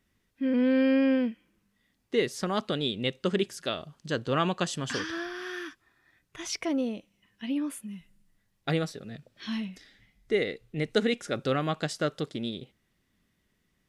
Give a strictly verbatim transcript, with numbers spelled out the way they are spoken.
うーん。でその後にネットフリックスがじゃあドラマ化しましょうと。あ確かにありますね。ありますよね。はい。でネットフリックスがドラマ化した時に